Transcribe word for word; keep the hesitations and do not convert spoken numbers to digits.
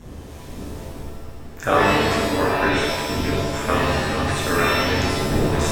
Thousands of workers feel from the surroundings.